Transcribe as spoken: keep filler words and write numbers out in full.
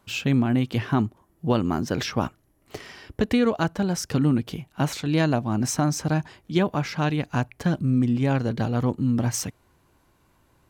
ښۍ ماڼۍ کې هم ولمانځل شوه. په تیرو اتلس کلونو کې استرالیا له افغانستان سره یو اشاریه اته میلیارډ ډالرو مرسته